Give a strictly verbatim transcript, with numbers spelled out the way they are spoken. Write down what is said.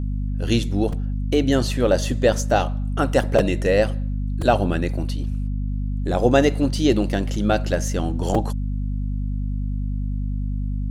Richebourg et bien sûr la superstar interplanétaire, la Romanée Conti. La Romanée Conti est donc un climat classé en grand cru